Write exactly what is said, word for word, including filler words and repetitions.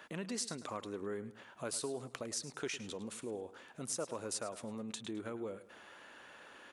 In a distant part of the room, I saw her place some cushions on the floor and settle herself on them to do her work.